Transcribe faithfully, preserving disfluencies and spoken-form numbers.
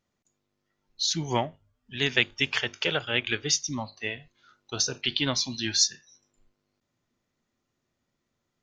Souvent, l'évêque décrète quelle règle vestimentaire doit s'appliquer dans son diocèse.